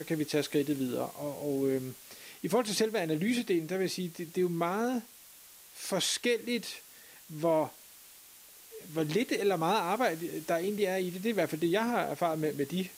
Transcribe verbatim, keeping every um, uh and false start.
så kan vi tage skridtet videre. Og, og øh, i forhold til selve analysedelen, der vil jeg sige, det, det er jo meget forskelligt, hvor, hvor lidt eller meget arbejde, der egentlig er i det. Det er i hvert fald det, jeg har erfaret med, med de